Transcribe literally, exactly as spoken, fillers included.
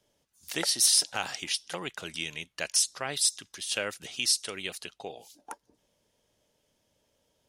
This is a historical unit that strives to preserve the history of the Corps.